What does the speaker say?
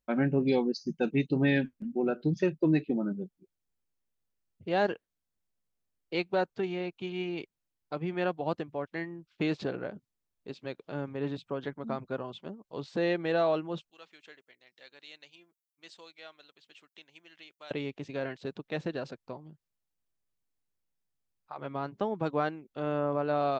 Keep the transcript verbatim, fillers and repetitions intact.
Requirement होगी obviously, तभी तुम्हें बोला। तुम फिर तुमने क्यों मना कर दिया? यार एक बात तो ये है कि अभी मेरा बहुत इंपॉर्टेंट फेज चल रहा है इसमें, अ, मेरे जिस प्रोजेक्ट में काम कर रहा हूँ उसमें, उससे मेरा ऑलमोस्ट पूरा फ्यूचर डिपेंडेंट है। अगर ये नहीं मिस हो गया, मतलब इसमें छुट्टी नहीं मिल रही पा रही है किसी कारण से, तो कैसे जा सकता हूँ मैं? हाँ मैं मानता हूँ भगवान अ, वाला